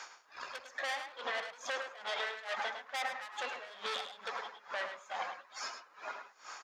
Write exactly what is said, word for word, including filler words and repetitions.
Its current United States Senators are Democrat Patrick Leahy and Democrat Bernie Sanders.